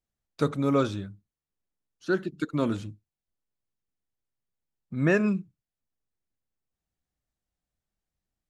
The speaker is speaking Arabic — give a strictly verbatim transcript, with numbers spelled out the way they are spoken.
تكنولوجيا. شركة تكنولوجي. من